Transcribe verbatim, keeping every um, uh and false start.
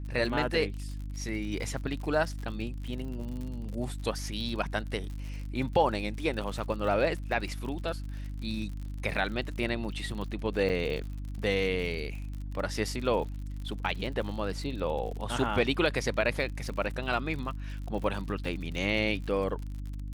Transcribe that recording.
realmente Matrix. Sí, esas películas también tienen un gusto así bastante imponen, ¿entiendes? O sea, cuando la ves, la disfrutas y que realmente tienen muchísimos tipos de, de por así decirlo, subagentes, vamos a decirlo, o Ajá. subpelículas que se parezcan, que se parezcan a la misma, como por ejemplo Terminator,